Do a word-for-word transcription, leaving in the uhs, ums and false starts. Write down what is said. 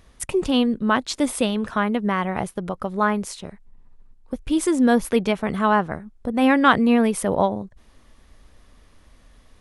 contain much the same kind of matter as the Book of Leinster, with pieces mostly different, however, but they are not nearly so old.